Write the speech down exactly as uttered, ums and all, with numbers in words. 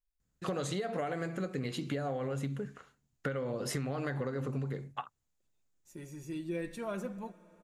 conocía, probablemente la tenía chipeada o algo así, pues. Pero Simón, me acuerdo que fue como que, ah, Sí, sí, sí. Yo, de hecho, hace poco